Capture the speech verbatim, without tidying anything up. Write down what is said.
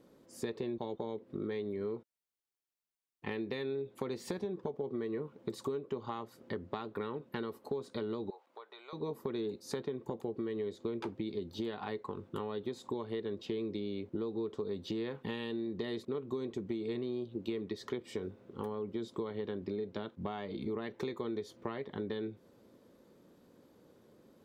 setting pop-up menu, and then for the setting pop-up menu, it's going to have a background and of course a logo. But the logo for the setting pop-up menu is going to be a gear icon. Now I just go ahead and change the logo to a gear, and there is not going to be any game description. Now I'll just go ahead and delete that by you right click on the sprite and then